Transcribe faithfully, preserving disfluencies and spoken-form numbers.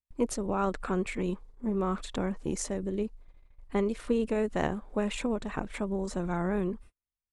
"It's a wild country," remarked Dorothy soberly, "and if we go there, we're sure to have troubles of our own."